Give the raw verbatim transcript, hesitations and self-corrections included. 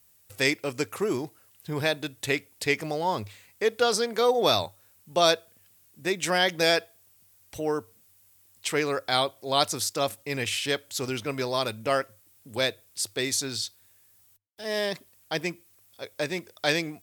fate of the crew who had to take take him along. It doesn't go well, but they drag that poor trailer out. Lots of stuff in a ship, so there's going to be a lot of dark, wet spaces. Eh, I think, I think, I think